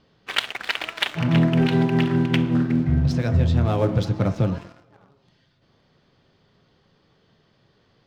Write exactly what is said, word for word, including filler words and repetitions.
Esta canción se llama Golpes de Corazón.